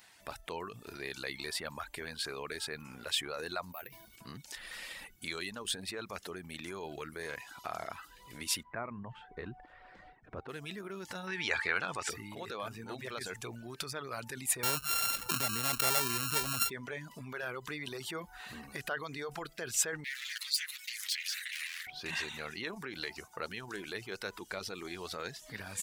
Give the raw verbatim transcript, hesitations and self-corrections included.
pastor de la iglesia Más que Vencedores en la ciudad de Lambaré. ¿Mm? Y hoy, en ausencia del pastor Emilio, vuelve a visitarnos él. El pastor Emilio creo que está de viaje, ¿verdad, pastor? Sí, ¿cómo te va? Un placer. Un gusto saludarte, Eliseo, y también a toda la audiencia, como siempre. Un verdadero privilegio mm. estar contigo por tercer miércoles. Sí, señor. Y es un privilegio. Para mí es un privilegio. Esta es tu casa, Luis, ¿vos sabés? Gracias.